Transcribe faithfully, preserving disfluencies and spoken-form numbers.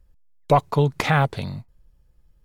buckle capping